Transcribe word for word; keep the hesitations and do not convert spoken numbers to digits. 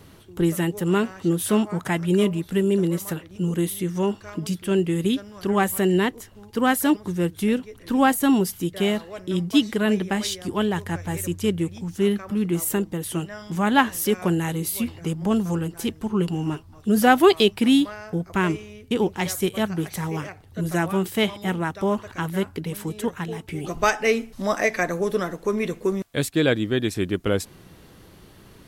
Présentement, nous sommes au cabinet du Premier ministre. Nous recevons dix tonnes de riz, trois cents nattes, trois cents couvertures, trois cents moustiquaires et dix grandes bâches qui ont la capacité de couvrir plus de cent personnes. Voilà ce qu'on a reçu des bonnes volontés pour le moment. Nous avons écrit au P A M et au H C R de Tawa. Nous avons fait un rapport avec des photos à l'appui. Est-ce que l'arrivée de ces déplacés